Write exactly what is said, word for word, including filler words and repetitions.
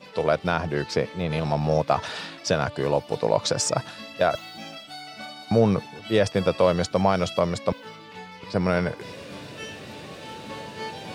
tulleet nähdyiksi, niin ilman muuta se näkyy lopputuloksessa. Ja mun viestintätoimisto, mainostoimisto, semmoinen